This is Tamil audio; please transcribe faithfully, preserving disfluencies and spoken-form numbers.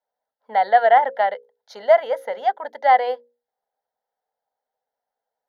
நல்லவரா இருக்காரு. சில்லறைய சரியா கொடுத்துட்டாரே.